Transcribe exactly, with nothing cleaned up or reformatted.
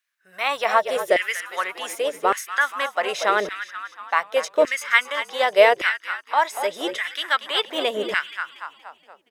मैं यहाँ की सर्विस क्वालिटी से वास्तव में परेशान हूँ। पैकेज को मिसहैंडल किया गया था और सही ट्रैकिंग अपडेट भी नहीं था।